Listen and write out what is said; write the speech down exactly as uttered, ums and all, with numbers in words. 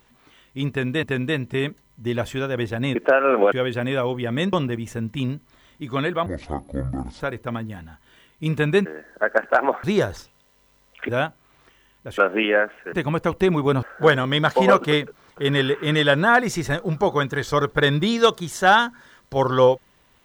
intendente de la ciudad de Avellaneda. ¿Qué tal? Bueno. Ciudad de Avellaneda, obviamente, de Vicentín, y con él vamos a conversar esta mañana. Intendente, eh, acá estamos. Días. ¿Verdad? Buenos días. ¿Cómo está usted? Muy buenos. Bueno, me imagino que en el en el análisis, un poco entre sorprendido quizá por lo